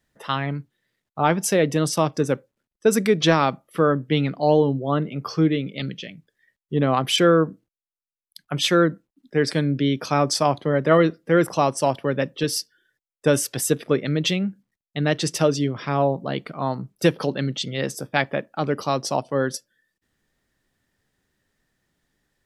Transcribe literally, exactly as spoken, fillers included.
time. Uh, I would say Identisoft does a does a good job for being an all-in-one, including imaging. You know, I'm sure I'm sure there's going to be cloud software. There are, there is cloud software that just does specifically imaging, and that just tells you how like um, difficult imaging is. The fact that other cloud softwares